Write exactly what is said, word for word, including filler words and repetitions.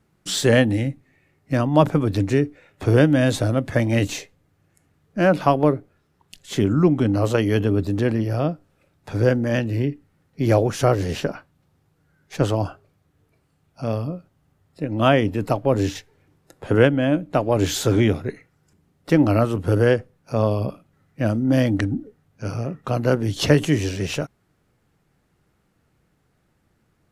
Seni, ya mapebutinti, peveme sana pengechi. En lakbar, si lungi nasa yodebutinti ya, peveme ni yausharisha. Shasong, ngayi di takbarish, peveme takbarish sagiyori. Tinganazu peve, ya meng, kandabi chechujirisha.